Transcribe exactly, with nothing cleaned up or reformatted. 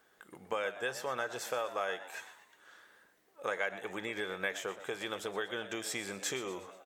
But this one, I just felt like, like I, we needed an extra, because, you know what I'm saying, we're going to do season two,